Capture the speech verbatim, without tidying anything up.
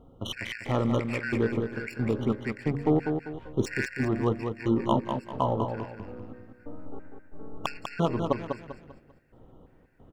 Kind of make sure that you're careful, especially with what you do all, all, all, all.